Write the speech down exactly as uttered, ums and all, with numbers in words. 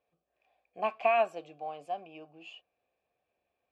na casa de bons amigos,